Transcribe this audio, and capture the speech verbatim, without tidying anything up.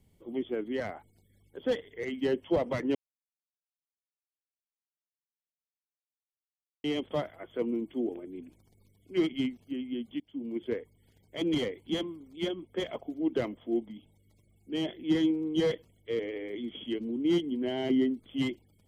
Omushavia. Say a two abanya. Yemfa asem ntu wo mani. No ye ye gitu mu say. Ene yem yempe akugudamfo bi. Na yenye eh ihyiemu ne nyina yentie